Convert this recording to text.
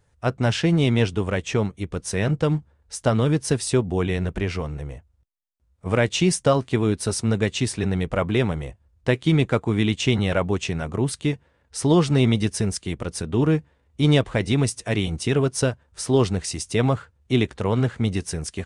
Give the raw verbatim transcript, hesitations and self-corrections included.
отношения между врачом и пациентом становятся все более напряженными. Врачи сталкиваются с многочисленными проблемами, такими как увеличение рабочей нагрузки, сложные медицинские процедуры и необходимость ориентироваться в сложных системах электронных медицинских